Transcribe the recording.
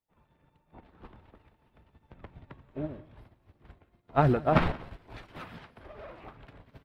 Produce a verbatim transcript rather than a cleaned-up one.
اوه اهلا اهلا.